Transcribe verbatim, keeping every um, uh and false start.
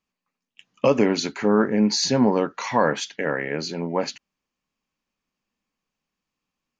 Others occur in similar karst areas in western